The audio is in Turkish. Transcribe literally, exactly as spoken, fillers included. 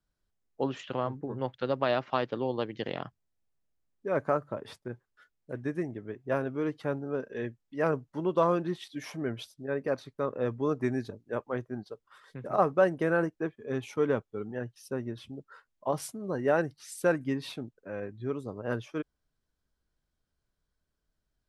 Hı oluşturman bu hı. noktada bayağı faydalı olabilir ya. Ya kanka işte ya dediğin gibi yani böyle kendime e, yani bunu daha önce hiç düşünmemiştim. Yani gerçekten e, bunu deneyeceğim. Yapmayı deneyeceğim. Hı Ya hı. abi ben genellikle e, şöyle yapıyorum. Yani kişisel gelişimde aslında yani kişisel gelişim e, diyoruz ama yani şöyle